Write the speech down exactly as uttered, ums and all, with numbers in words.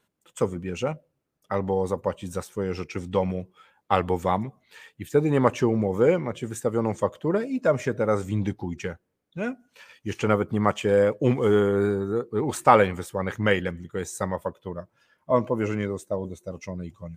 to co wybierze? Albo zapłacić za swoje rzeczy w domu, albo wam. I wtedy nie macie umowy, macie wystawioną fakturę i tam się teraz windykujcie. Nie? Jeszcze nawet nie macie um, yy, ustaleń wysłanych mailem, tylko jest sama faktura. A on powie, że nie zostało dostarczone i koniec.